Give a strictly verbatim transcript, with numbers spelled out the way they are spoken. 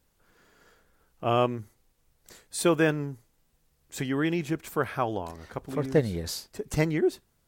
Um, so then, so you were in Egypt for how long? A couple for of years? For ten years. T- ten years?